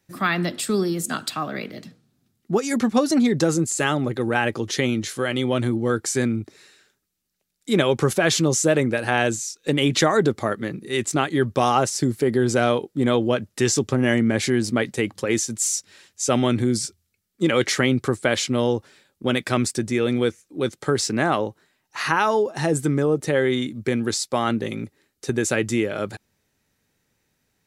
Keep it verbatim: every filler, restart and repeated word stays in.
crime that truly is not tolerated. What you're proposing here doesn't sound like a radical change for anyone who works in, you know, a professional setting that has an H R department. It's not your boss who figures out, you know, what disciplinary measures might take place. It's someone who's, you know, a trained professional when it comes to dealing with with personnel. How has the military been responding to this idea of